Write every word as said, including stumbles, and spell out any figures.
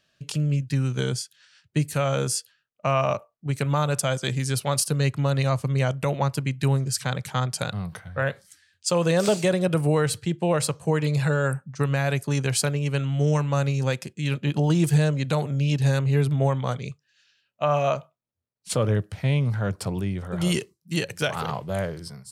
making me do this because uh, we can monetize it. He just wants to make money off of me. I don't want to be doing this kind of content. Okay. Right. So they end up getting a divorce. People are supporting her dramatically. They're sending even more money. Like, you leave him. You don't need him. Here's more money. Uh, so they're paying her to leave her. Yeah, yeah, exactly. Wow, that is insane.